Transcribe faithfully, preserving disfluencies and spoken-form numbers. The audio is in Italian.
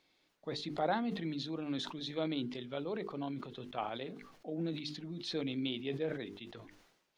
Questi parametri misurano esclusivamente il valore economico totale o una distribuzione media del reddito.